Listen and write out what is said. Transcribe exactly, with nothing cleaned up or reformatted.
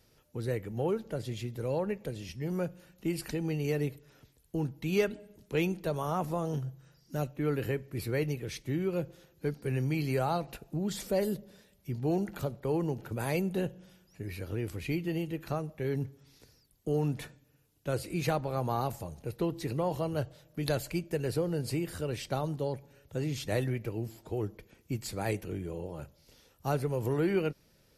die sagen, mal, das ist in der Ordnung, das ist nicht mehr Diskriminierung. Und die bringt am Anfang natürlich etwas weniger Steuern, etwa eine Milliarde Ausfälle im Bund, Kanton und Gemeinden. Das ist ein bisschen verschieden in den Kantonen. Und das ist aber am Anfang. Das tut sich nachher, weil das gibt einen so einen sicheren Standort, das ist schnell wieder aufgeholt in zwei, drei Jahren. Also wir verlieren